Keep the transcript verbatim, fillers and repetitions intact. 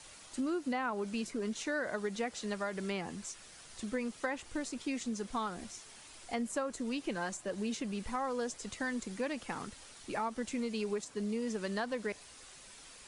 To move now would be to ensure a rejection of our demands, to bring fresh persecutions upon us, and so to weaken us that we should be powerless to turn to good account the opportunity which the news of another great